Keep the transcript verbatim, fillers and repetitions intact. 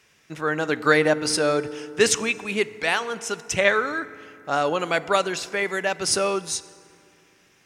For another great episode. This week we hit Balance of Terror, uh, one of my brother's favorite episodes.